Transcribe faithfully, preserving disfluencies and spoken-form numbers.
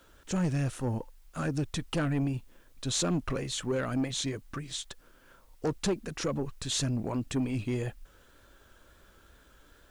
Try therefore either to carry me to some place where I may see a priest, or take the trouble to send one to me here."